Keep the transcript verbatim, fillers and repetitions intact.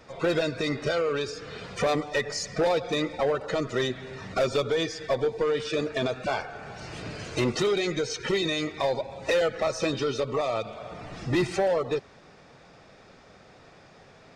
preventing terrorists from exploiting our country as a base of operation and attack, including the screening of air passengers abroad before the